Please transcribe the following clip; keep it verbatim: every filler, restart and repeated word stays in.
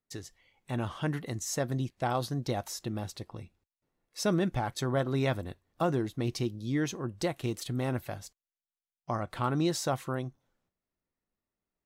and one hundred seventy thousand deaths domestically. Some impacts are readily evident. Others may take years or decades to manifest. Our economy is suffering.